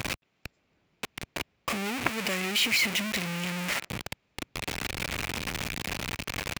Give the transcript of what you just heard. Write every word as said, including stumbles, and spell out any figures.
Клуб выдающихся джентльменов.